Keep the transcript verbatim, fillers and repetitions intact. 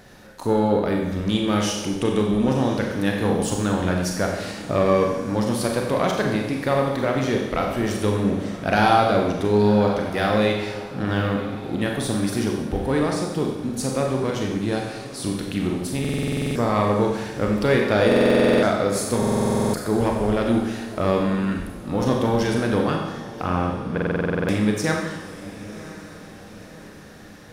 Ako aj vnímaš túto dobu, možno len tak nejakého osobného hľadiska, uh, možno sa ťa to až tak netýka, lebo ty vravíš, že pracuješ z domu rád a už dlho a tak ďalej. Uh, nejako som myslí, že upokojila sa, to, sa tá doba, že ľudia sú takí vrúcni, alebo um, to je tá je z toho uhla pohľadu um, možno toho, že sme doma a iným veciam.